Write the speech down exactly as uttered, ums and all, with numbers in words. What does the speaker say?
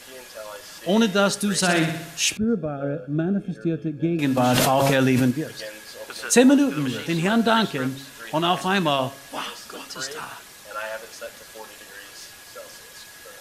Ohne dass du seine spürbare, manifestierte Gegenwart auch erleben wirst. Zehn Minuten den Herrn danken und auf einmal, wow, Gott ist da.